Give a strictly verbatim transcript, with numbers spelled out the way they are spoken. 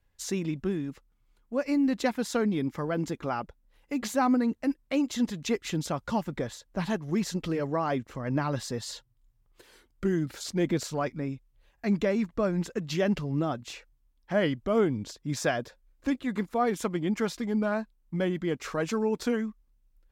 Seeley Booth, were in the Jeffersonian Forensic Lab, examining an ancient Egyptian sarcophagus that had recently arrived for analysis. Booth sniggered slightly and gave Bones a gentle nudge. "Hey, Bones," he said, "think you can find something interesting in there? Maybe a treasure or two?"